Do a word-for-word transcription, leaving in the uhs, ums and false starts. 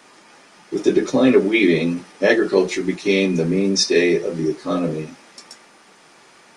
With the decline of weaving, agriculture became the mainstay of the economy.